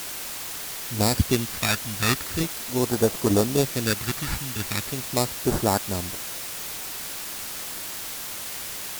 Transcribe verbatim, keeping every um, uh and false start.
Nach dem Zweiten Weltkrieg wurde das Gelände von der britischen Besatzungsmacht beschlagnahmt.